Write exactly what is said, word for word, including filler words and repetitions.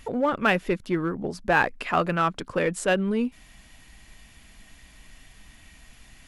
I want my fifty rubles back, Kalganov declared suddenly.